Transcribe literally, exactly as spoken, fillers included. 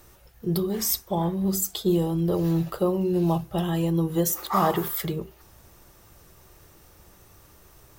Dois povos que andam um cão em uma praia no vestuário frio.